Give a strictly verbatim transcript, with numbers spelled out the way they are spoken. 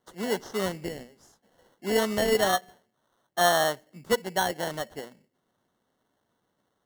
You are chewing beans. You are made up of, get the diagram up here.